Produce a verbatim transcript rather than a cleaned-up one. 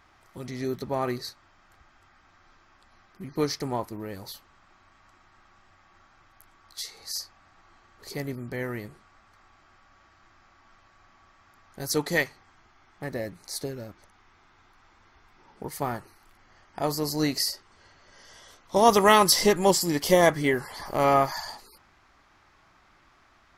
What did you do with the bodies? We pushed them off the rails. Jeez. We can't even bury him. That's okay. My dad stood up. We're fine. How's those leaks? A lot of the rounds hit mostly the cab here. Uh,